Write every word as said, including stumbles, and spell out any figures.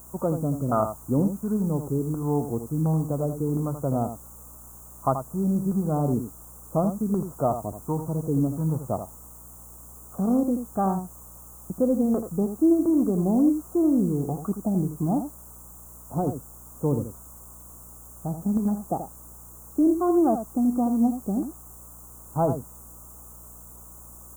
岡井さんからよん種類のケーブルをご注文いただいておりましたが、発注に不備があり、さん種類しか発送されていませんでした。そうですか。それで別の便でもういち種類を送ったんですね。はい、そうです。わかりました。先方には伝えてありますか？はい。